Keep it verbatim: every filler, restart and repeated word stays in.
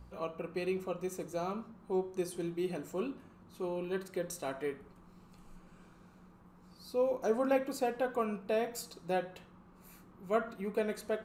or preparing for this exam. Hope this will be helpful. So let's get started. So I would like to set a context that what you can expect